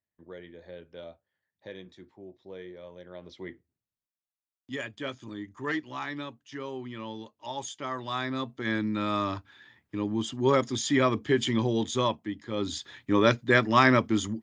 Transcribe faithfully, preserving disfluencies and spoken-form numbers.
ready to head uh, head into pool play uh, later on this week. Yeah, definitely. Great lineup, Joe. You know, all-star lineup, and uh, you know we'll we'll have to see how the pitching holds up because you know that that lineup is